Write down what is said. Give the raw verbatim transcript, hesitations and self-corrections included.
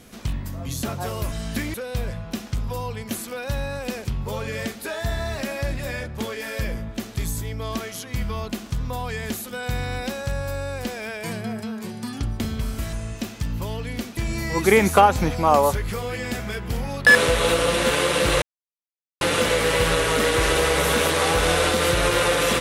I zato ti te volim sve, bolje te, lijepo je, ti si moj život, moje sve. U Green kasniš malo.